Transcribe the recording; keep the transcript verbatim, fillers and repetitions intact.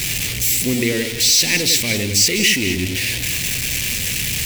when they are satisfied and satiated,